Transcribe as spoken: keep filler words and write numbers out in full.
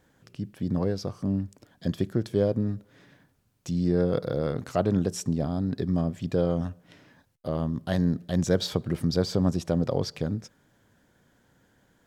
gibt, wie neue Sachen entwickelt werden, die äh, gerade in den letzten Jahren immer wieder ähm, einen, einen selbst verblüffen, selbst wenn man sich damit auskennt.